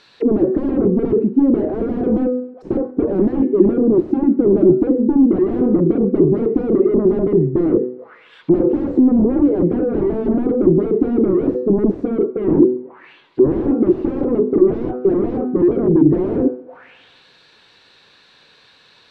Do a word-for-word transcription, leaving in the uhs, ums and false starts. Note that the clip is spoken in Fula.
ina kala jeetitiiɗe alarba sappo e nayi e lewru silto ngam teddinde lamɗo debbo jeeteeɗo Elizabeth deux no kesmum woni e galle laamorɗo jeeteeɗo Westminster Earl lamɗo Charles trois e lamɗo Lady Di